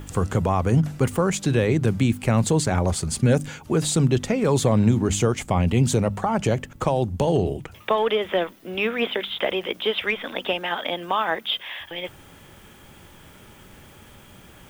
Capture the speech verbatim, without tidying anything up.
for kebabbing. But first today, the Beef Council's Allison Smith with some details on new research findings in a project called BOLD. BOLD is a new research study that just recently came out in March. I mean, it's